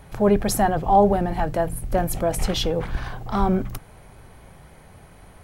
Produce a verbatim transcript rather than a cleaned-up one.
forty percent of all women have dense, dense breast tissue. Um,